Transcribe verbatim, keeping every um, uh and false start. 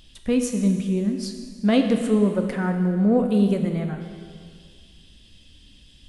piece of impudence made the fool of a cardinal more eager than ever.